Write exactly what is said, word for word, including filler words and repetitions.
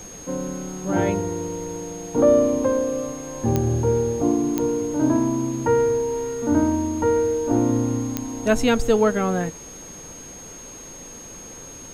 Right? Y'all see I'm still working on that.